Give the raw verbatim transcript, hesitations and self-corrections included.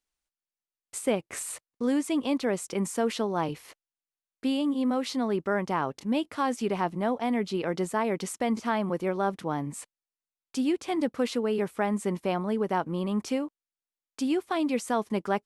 six. Losing interest in social life. Being emotionally burnt out may cause you to have no energy or desire to spend time with your loved ones. Do you tend to push away your friends and family without meaning to? Do you find yourself neglecting